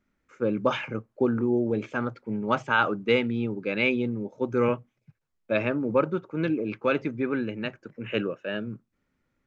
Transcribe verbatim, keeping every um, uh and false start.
في البحر كله، والسما تكون واسعة قدامي وجناين وخضرة، فاهم؟ وبرضه تكون الكواليتي اوف بيبل اللي هناك تكون حلوة، فاهم؟